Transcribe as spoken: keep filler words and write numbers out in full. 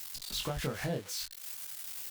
scratch our heads.